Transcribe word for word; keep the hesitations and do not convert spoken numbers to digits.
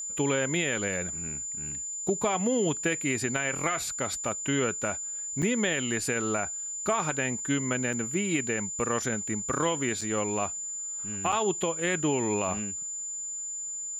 tulee mieleen. Mm, mm. Kuka muu tekisi näin raskasta työtä nimellisellä kaksikymmentäviisi prosentin provisiolla, mm. autoedulla, mm.